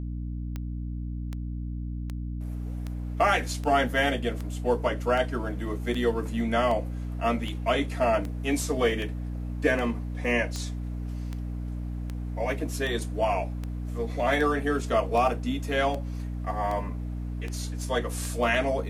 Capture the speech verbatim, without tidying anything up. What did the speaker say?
Hi, this is Brian Vanagan from Sport Bike Tracker. We're going to do a video review now on the Icon insulated denim pants. All I can say is wow. The liner in here has got a lot of detail. Um, it's it's like a flannel.